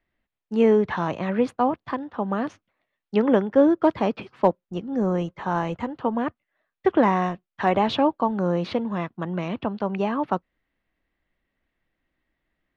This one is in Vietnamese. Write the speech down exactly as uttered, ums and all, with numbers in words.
Như thời Aristotle, Thánh Thomas, những luận cứ có thể thuyết phục những người thời Thánh Thomas, tức là thời đa số con người sinh hoạt mạnh mẽ trong tôn giáo và